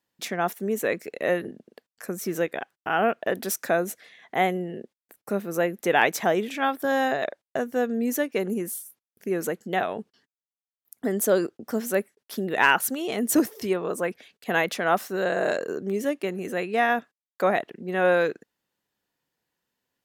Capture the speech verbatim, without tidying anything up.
turn off the music, and because he's like, I don't, just cause, and Cliff was like, did I tell you to turn off the uh, the music? And he's Theo was like, no. And so Cliff was like, can you ask me? And so Theo was like, can I turn off the music? And he's like, yeah, go ahead. You know,